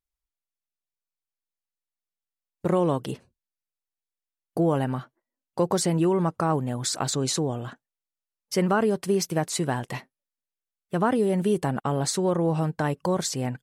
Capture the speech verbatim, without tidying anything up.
Prologi. Kuolema, koko sen julma kauneus asui suolla. Sen varjot viistivät syvältä. Ja varjojen viitan alla suoruohon tai korsien